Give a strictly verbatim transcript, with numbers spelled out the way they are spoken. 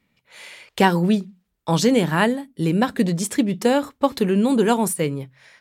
Car oui, en général, les marques de distributeurs portent le nom de leur enseigne.